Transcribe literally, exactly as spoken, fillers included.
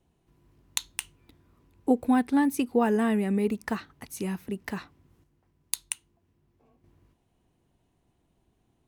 Òkun Atlantic wà láàrin Amẹ́ríkà àti Áfíríkà.